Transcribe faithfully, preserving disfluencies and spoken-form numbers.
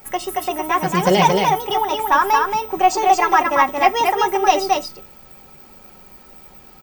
Că și să se gândească să scrie un examen cu greșeli de gramatică, trebuie să mă gândești.